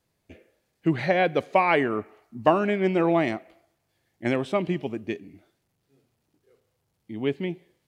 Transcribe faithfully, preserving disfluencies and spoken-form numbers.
who had the fire burning in their lamp, and there were some people that didn't. You with me?